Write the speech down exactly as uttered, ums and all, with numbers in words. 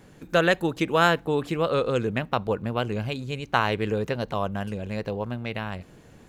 ตอนแรกกูคิดว่ากูคิดว่าเออเออหรือแม่งปรับบทไหมวะหรือให้อีเหี้ยนี่ตายไปเลยตั้งแต่ตอนนั้นหรืออะไรแต่ว่าแม่งไม่ได้